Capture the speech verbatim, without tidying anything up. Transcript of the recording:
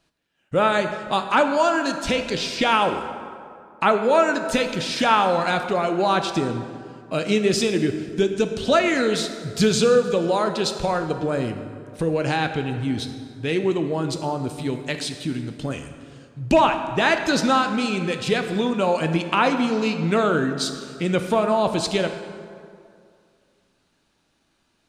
right? Uh, I wanted to take a shower. I wanted to take a shower after I watched him uh, in this interview. The, the players deserve the largest part of the blame for what happened in Houston. They were the ones on the field executing the plan. But that does not mean that Jeff Luhnow and the Ivy League nerds in the front office get a